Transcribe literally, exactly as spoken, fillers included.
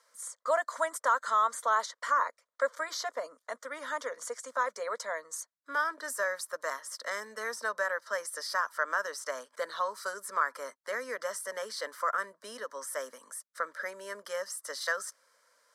Go to quince.com slash pack for free shipping and three sixty-five day returns. Mom deserves the best, and there's no better place to shop for Mother's Day than Whole Foods Market. They're your destination for unbeatable savings, from premium gifts to shows.